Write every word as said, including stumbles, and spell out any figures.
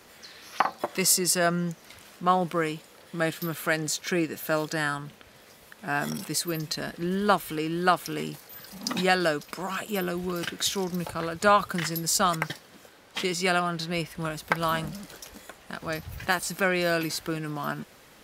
This is um, mulberry made from a friend's tree that fell down um, this winter. Lovely, lovely yellow, bright yellow wood, extraordinary colour. Darkens in the sun. See, it's yellow underneath where it's been lying that way. That's a very early spoon of mine.